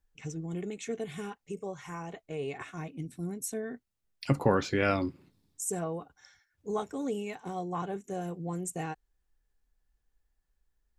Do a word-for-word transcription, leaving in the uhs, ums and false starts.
because we wanted to make sure that ha- people had a high influencer. Of course, yeah. So luckily, a lot of the ones that